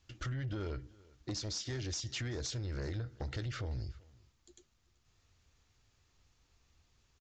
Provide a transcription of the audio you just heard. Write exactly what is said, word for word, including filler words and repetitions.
plus de et son siège est situé à Sunnyvale, en Californie.